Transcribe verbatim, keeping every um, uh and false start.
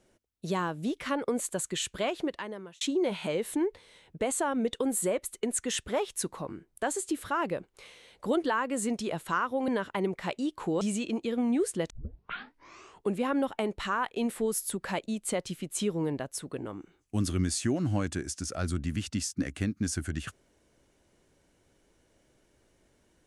Ja, wie kann uns das Gespräch mit einer Maschine helfen, besser mit uns selbst ins Gespräch zu kommen? Das ist die Frage. Grundlage sind die Erfahrungen nach einem K I-Kurs, die Sie in Ihrem Newsletter. Und wir haben noch ein paar Infos zu K I-Zertifizierungen dazu genommen. Unsere Mission heute ist es also, die wichtigsten Erkenntnisse für dich